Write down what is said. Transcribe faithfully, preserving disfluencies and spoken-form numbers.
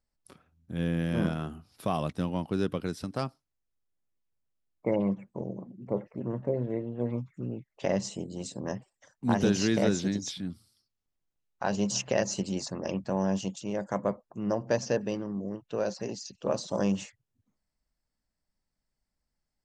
É, Hum, Fala, tem alguma coisa aí para acrescentar? tem, tipo, porque muitas vezes a gente esquece disso, né? A Muitas gente vezes a esquece disso. gente. A gente esquece disso, né? Então a gente acaba não percebendo muito essas situações.